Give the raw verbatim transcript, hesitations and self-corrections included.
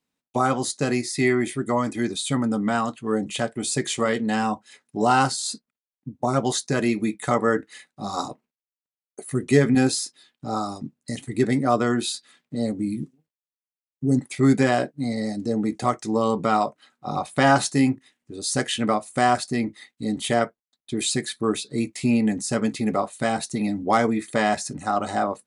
Bible study series. We're going through the Sermon on the Mount. We're in chapter six right now. Last Bible study we covered uh, forgiveness um, and forgiving others, and we went through that, and then we talked a little about uh, fasting. There's a section about fasting in chapter six, verse eighteen and seventeen about fasting and why we fast and how to have